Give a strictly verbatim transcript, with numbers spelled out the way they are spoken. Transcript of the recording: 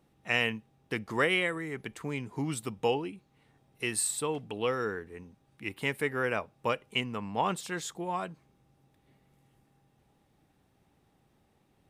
And the gray area between who's the bully is so blurred and you can't figure it out. But in the Monster Squad,